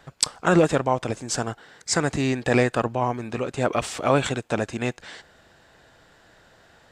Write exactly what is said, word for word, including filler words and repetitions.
انا دلوقتي اربعة وتلاتين سنة، سنتين تلاتة اربعة من دلوقتي هبقى في اواخر التلاتينات.